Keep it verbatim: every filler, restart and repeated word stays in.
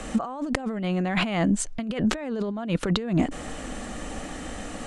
have all the governing in their hands and get very little money for doing it.